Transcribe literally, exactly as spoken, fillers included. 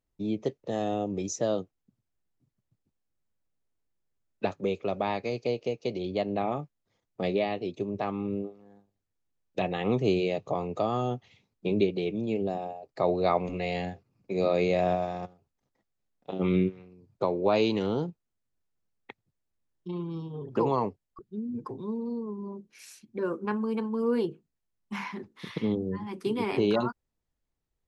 di tích uh, Mỹ Sơn. Đặc biệt là ba cái cái cái cái địa danh đó. Ngoài ra thì trung tâm Đà Nẵng thì còn có những địa điểm như là cầu Gồng nè, rồi uh, um, cầu Quay nữa. Ừ, đúng cũng, không? Cũng, cũng được năm mươi năm mươi. Ừ. Là chuyến này thì em có